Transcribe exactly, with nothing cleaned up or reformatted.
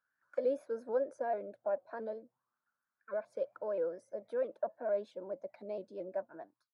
The lease was once owned by Panarctic Oils, a joint operation with the Canadian government.